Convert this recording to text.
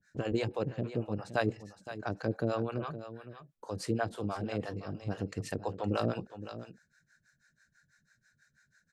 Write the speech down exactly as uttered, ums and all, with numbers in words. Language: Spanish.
Salías, por ejemplo, en Buenos Aires. Acá cada uno cocina a su manera, digamos, a lo que se acostumbraban.